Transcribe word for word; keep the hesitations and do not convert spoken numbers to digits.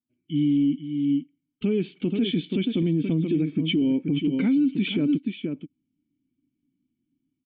I, i to, jest, to, to też jest coś, co mnie niesamowicie zachwyciło. Po prostu każdy z tych światów, tych światów